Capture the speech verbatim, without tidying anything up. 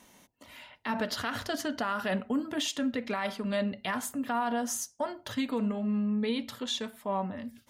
Er betrachtete darin unbestimmte Gleichungen ersten Grades und trigonometrische Formeln.